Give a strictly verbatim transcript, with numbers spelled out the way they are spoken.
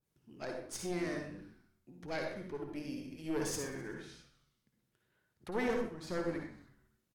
like ten black people to be U S senators. Three of them were serving